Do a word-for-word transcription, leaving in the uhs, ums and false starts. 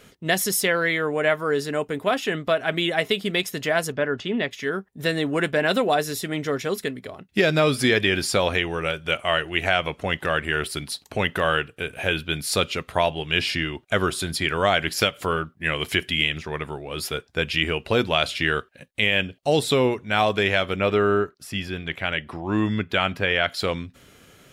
necessary or whatever is an open question. But I mean, I think he makes the Jazz a better team next year than they would have been otherwise, assuming George Hill's going to be gone. Yeah, and that was the idea to sell Hayward. Uh, that, all right, we have a point guard here, since point guard has been such a problem issue ever since he had arrived, except for, you know, the fifty games or whatever it was that, that G Hill played last year. And also now they have another season to kind of groom Dante Exum.